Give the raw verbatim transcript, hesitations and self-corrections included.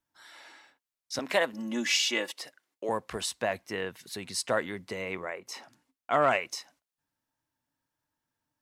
some kind of new shift or perspective so you can start your day right. All right.